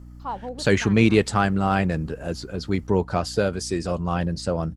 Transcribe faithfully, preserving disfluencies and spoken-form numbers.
social media timeline, and as, as we broadcast services online and so on,